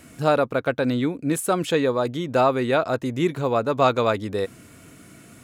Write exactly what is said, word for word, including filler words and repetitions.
ನಿರ್ಧಾರ ಪ್ರಕಟನೆಯು ನಿಸ್ಸಂಶಯವಾಗಿ ದಾವೆಯ ಅತಿ ದೀರ್ಘವಾದ ಭಾಗವಾಗಿದೆ.